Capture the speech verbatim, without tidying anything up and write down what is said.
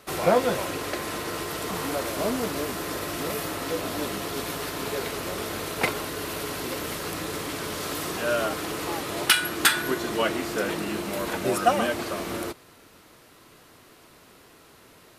Ramen. Yeah. Which is why he said he used more of a mortar mix on that.